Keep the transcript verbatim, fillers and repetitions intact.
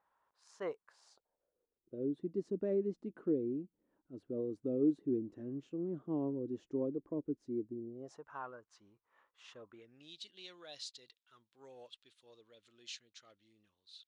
six. Those who disobey this decree, as well as those who intentionally harm or destroy the property of the municipality, shall be immediately arrested and brought before the revolutionary tribunals.